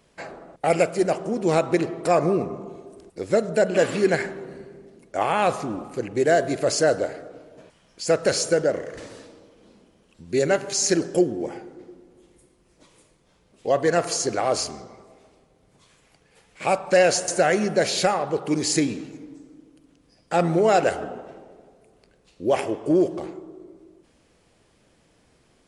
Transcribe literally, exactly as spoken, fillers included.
التي نقودها بالقانون ضد الذين عاثوا في البلاد فسادا ستستمر بنفس القوة وبنفس العزم حتى يستعيد الشعب التونسي أمواله وحقوقه.